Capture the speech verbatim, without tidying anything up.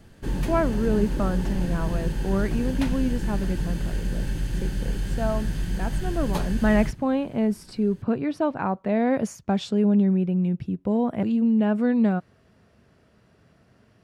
Who are really fun to hang out with, or even people you just have a good time partying with safely. So that's number one. My next point is to put yourself out there, especially when you're meeting new people, and you never know